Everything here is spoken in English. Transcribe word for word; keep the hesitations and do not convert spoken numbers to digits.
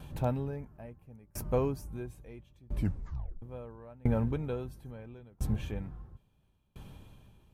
tunneling, I can expose this H T T P server running on Windows to my Linux machine.